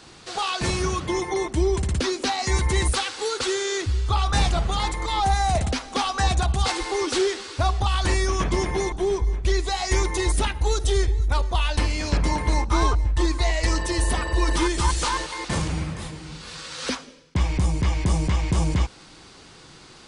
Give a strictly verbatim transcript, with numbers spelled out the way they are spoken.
Palinho do Gugu que veio te sacudir. Comédia pode correr, comédia pode fugir. É o palinho do Gugu que veio te sacudir. É o palinho do Gugu que veio te sacudir.